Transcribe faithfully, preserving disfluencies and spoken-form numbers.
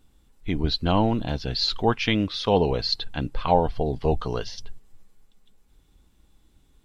He was known as a scorching soloist and powerful vocalist.